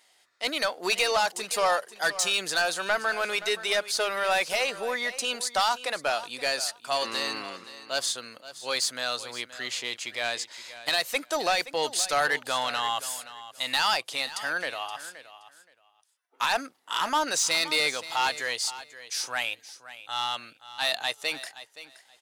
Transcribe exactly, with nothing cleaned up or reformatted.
And, you know, we get locked into our, our teams, and I was remembering when we did the episode, and we were like, hey, who are your teams talking about? You guys called in, left some voicemails, and we appreciate you guys. And I think the light bulb started going off, and now I can't turn it off. I'm I'm on the San Diego Padres train. Um, I, I think